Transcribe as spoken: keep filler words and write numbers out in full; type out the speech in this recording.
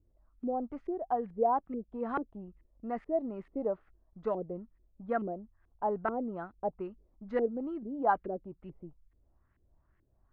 ਮੌਂਟੇਸਰ ਅਲ-ਜ਼ਯਾਤ ਨੇ ਕਿਹਾ ਕਿ ਨਸਰ ਨੇ ਸਿਰਫ਼ ਜੌਰਡਨ, ਯਮਨ, ਅਲਬਾਨੀਆ ਅਤੇ ਜਰਮਨੀ ਦੀ ਯਾਤਰਾ ਕੀਤੀ ਸੀ।